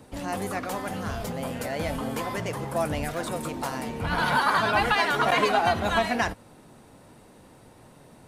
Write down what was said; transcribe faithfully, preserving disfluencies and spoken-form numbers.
ค่ะพี่แจ๊คก็เข้ามาถามอะไรอย่างเงี้ยอย่างหนูที่เขาไปเตะฟุตบอลอะไรเงี้ยก็ชวนพี่ไปเราไม่ไปหรอไม่ค่อยถนัด